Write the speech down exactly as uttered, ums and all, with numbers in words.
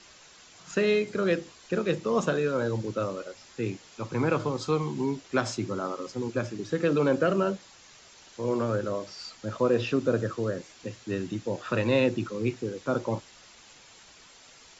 Sí, creo que, creo que todos salieron de computadoras. Sí, los primeros son, son un clásico, la verdad, son un clásico. Y sé que el Doom Eternal fue uno de los mejores shooters que jugué. Es del tipo frenético, ¿viste? De estar con